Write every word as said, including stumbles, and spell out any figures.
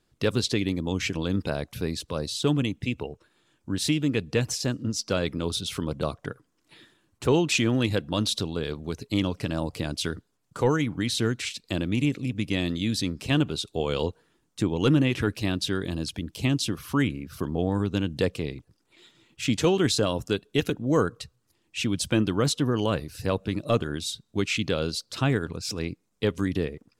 devastating emotional impact faced by so many people receiving a death sentence diagnosis from a doctor. Told she only had months to live with anal canal cancer, Corey researched and immediately began using cannabis oil to eliminate her cancer and has been cancer-free for more than a decade. She told herself that if it worked, she would spend the rest of her life helping others, which she does tirelessly every day.